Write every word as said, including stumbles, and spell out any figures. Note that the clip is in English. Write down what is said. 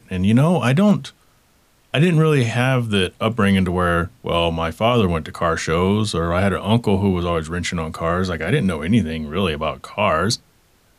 And, you know, I don't, I didn't really have the upbringing to where, well, my father went to car shows, or I had an uncle who was always wrenching on cars. Like, I didn't know anything really about cars.